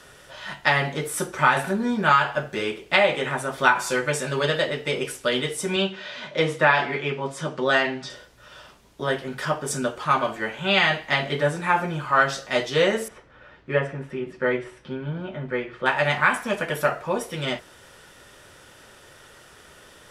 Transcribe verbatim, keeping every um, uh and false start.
And it's surprisingly not a big egg. It has a flat surface, and the way that they explained it to me is that you're able to blend, like, and cup this in the palm of your hand, and it doesn't have any harsh edges. You guys can see it's very skinny and very flat. And I asked him if I could start posting it.